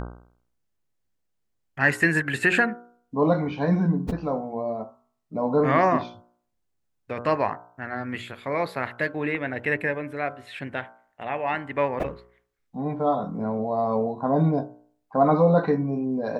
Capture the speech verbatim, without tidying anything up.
عايز تنزل بلاي ستيشن؟ بقول لك مش هينزل من البيت لو لو جاب البلاي ستيشن. اه، ده طبعا انا مش خلاص هحتاجه ليه؟ ما انا كده كده بنزل العب بلاي ستيشن تحت، العبه عندي بقى وخلاص. امم فعلا يعني و- وكمان كمان عايز اقول لك ان